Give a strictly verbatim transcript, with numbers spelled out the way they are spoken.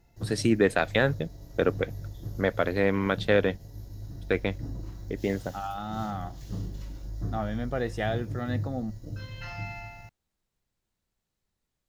No sé si desafiante, pero pues me parece más chévere. ¿Usted qué? ¿Qué piensa? Ah, no, a mí me parecía el frontend como